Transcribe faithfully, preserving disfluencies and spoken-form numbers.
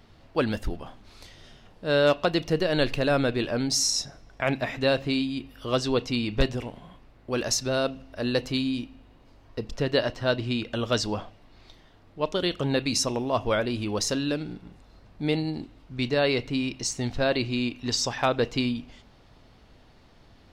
والمثوبة. قد ابتدأنا الكلام بالأمس عن أحداث غزوة بدر والأسباب التي ابتدأت هذه الغزوة وطريق النبي صلى الله عليه وسلم من بداية استنفاره للصحابة